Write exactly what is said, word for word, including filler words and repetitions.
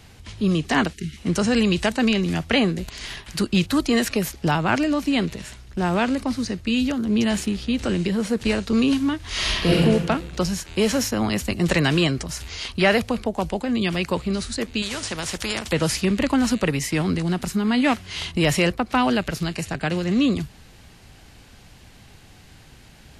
imitarte. Entonces, al imitar también el niño aprende. Tú, y tú tienes que lavarle los dientes, lavarle con su cepillo. Mira, así, hijito, le empiezas a cepillar tú misma, te ocupa. Entonces, esos son este, entrenamientos. Ya después, poco a poco, el niño va a ir cogiendo su cepillo, se va a cepillar, pero siempre con la supervisión de una persona mayor, ya sea el papá o la persona que está a cargo del niño.